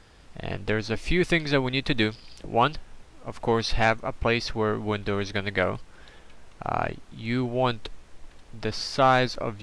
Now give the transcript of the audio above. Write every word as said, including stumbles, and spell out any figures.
And there's a few things that we need to do. One, of course, have a place where window is going to go. Uh, you want the size of